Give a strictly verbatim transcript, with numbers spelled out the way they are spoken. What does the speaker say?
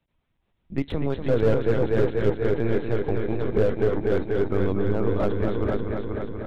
Dicha muestra de arte pertenece al conjunto de arte rupestre denominado arte.